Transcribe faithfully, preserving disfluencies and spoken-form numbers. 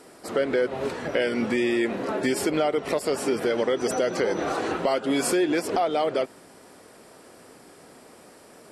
Suspended, and the disciplinary processes they have already started. But we say let's allow that.